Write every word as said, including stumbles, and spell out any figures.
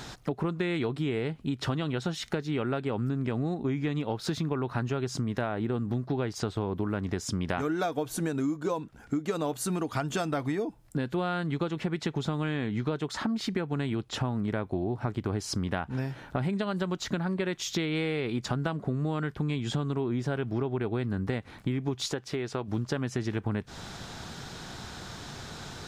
어, 그런데 여기에 이 저녁 여섯 시까지 연락이 없는 경우 의견이 없으신 걸로 간주하겠습니다. 이런 문구가 있어서 논란이 됐습니다. 연락 없으면 의견, 의견 없음으로 간주한다고요? 네, 또한 유가족 협의체 구성을 유가족 삼십여 분의 요청이라고 하기도 했습니다. 네. 행정안전부 측은 한겨레 취재에 이 전담 공무원을 통해 유선으로 의사를 물어보려고 했는데 일부 지자체에서 문자 메시지를 보냈